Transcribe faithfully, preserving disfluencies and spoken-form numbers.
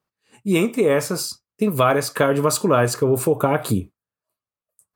E entre essas, tem várias cardiovasculares que eu vou focar aqui.